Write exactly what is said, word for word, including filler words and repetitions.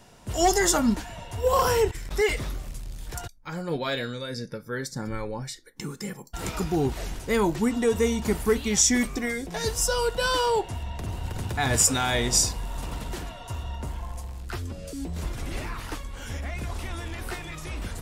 Oh, there's some. What? They, I don't know why I didn't realize it the first time I watched it, but dude, they have a breakable. They have a window that you can break and shoot through. That's so dope. That's nice.